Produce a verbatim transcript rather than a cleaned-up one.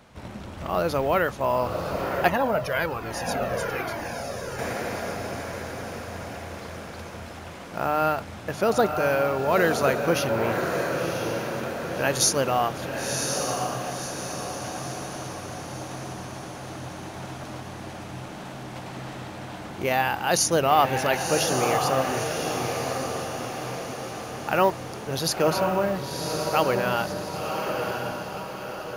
Oh, there's a waterfall. I kind of want to drive one just to see what this takes. Uh, it feels like the water's like pushing me. And I just slid off. Yeah, I slid off. It's like pushing me or something. I don't... Does this go somewhere? Probably not.